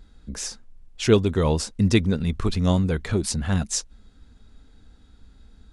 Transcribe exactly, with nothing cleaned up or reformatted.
shrilled the girls, indignantly putting on their coats and hats.